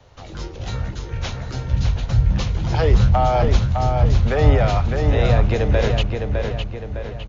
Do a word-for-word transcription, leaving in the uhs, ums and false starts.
Hey, uh, hey, uh, they, uh, they, uh, get a better, get a better, get a better.